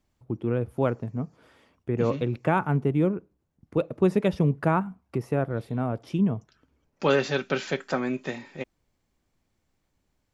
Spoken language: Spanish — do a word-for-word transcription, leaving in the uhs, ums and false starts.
culturales fuertes, ¿no? Pero uh-huh. el K anterior, ¿puede, ¿puede ser que haya un K que sea relacionado a chino? Puede ser perfectamente.